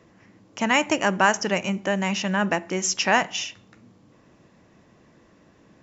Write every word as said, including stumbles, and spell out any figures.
Can I take a bus to the International Baptist Church?